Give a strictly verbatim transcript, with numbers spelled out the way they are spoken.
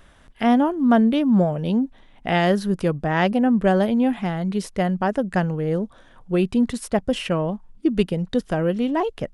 And on Monday morning, as with your bag and umbrella in your hand, you stand by the gunwale, waiting to step ashore, you begin to thoroughly like it.